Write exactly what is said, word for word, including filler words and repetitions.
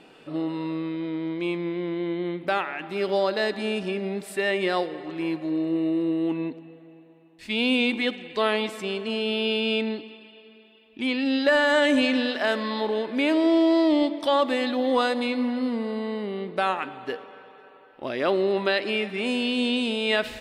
من بعد غلبهم سيغلبون في بضع سنين لله الأمر من قبل ومن بعد ويومئذ